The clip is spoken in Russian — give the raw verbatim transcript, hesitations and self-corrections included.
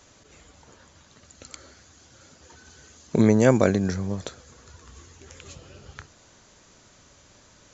у меня болит живот